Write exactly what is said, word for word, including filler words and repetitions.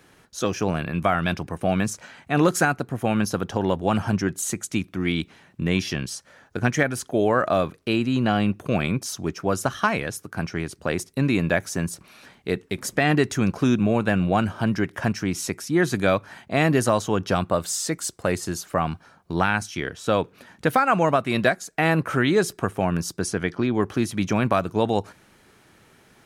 social and environmental performance, and looks at the performance of a total of one hundred sixty-three nations. The country had a score of eighty-nine points, which was the highest the country has placed in the index since it expanded to include more than one hundred countries six years ago, and is also a jump of six places from last year. So to find out more about the index and Korea's performance specifically, we're pleased to be joined by the global